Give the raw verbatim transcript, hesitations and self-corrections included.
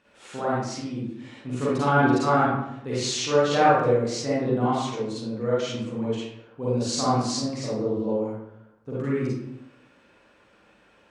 Flanks heave, and from time to time they stretch out their extended nostrils in the direction from which, when the sun sinks a little lower, the breeze